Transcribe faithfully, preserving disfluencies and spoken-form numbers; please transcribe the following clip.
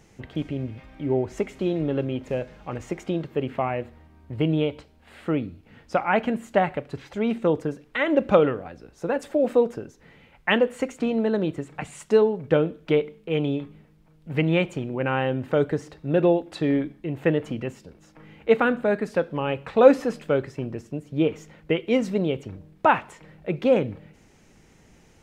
keeping your sixteen millimeter on a sixteen to thirty-five vignette free. So I can stack up to three filters and a polarizer. So that's four filters. And at sixteen millimeters, I still don't get any vignetting when I am focused middle to infinity distance. If I'm focused at my closest focusing distance, yes, there is vignetting. But again,